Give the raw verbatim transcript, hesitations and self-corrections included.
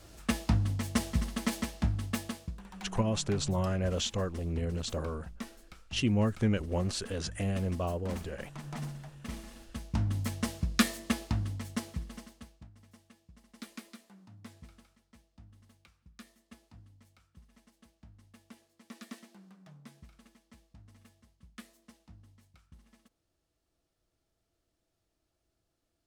Crossed this line at a startling nearness to her. She marked them at once as Anne and Bob on Jay.